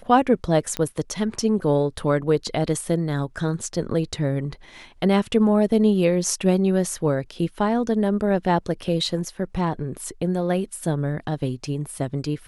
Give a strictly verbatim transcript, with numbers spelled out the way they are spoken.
Quadruplex was the tempting goal toward which Edison now constantly turned, and after more than a year's strenuous work, he filed a number of applications for patents in the late summer of eighteen seventy-four.